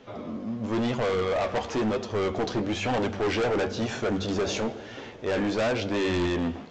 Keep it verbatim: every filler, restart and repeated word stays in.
venir euh, apporter notre contribution dans des projets relatifs à l'utilisation et à l'usage des,